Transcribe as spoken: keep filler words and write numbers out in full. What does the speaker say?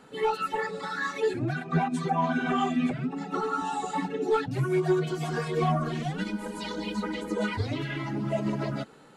What can we do to save your